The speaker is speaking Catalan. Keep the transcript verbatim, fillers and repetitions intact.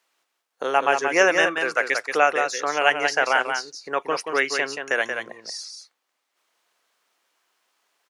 La majoria de membres d'aquest clade són aranyes errants i no construeixen teranyines.